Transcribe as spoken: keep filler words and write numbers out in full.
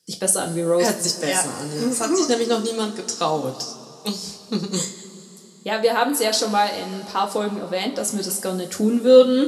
sich besser an wie Rose. Hört sich besser ja. an. Ja. Das hat sich nämlich noch niemand getraut. Ja, wir haben es ja schon mal in ein paar Folgen erwähnt, dass wir das gerne tun würden.